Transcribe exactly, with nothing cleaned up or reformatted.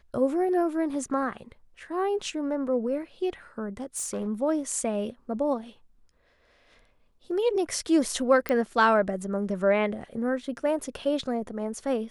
over and over in his mind, trying to remember where he had heard that same voice say, "my boy." He made an excuse to work in the flower beds among the veranda in order to glance occasionally at the man's face.